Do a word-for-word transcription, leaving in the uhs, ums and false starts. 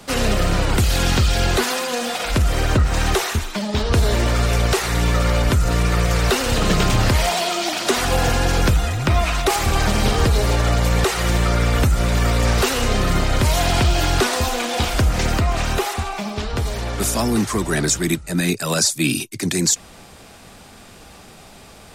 The following program is rated M A L S V. It contains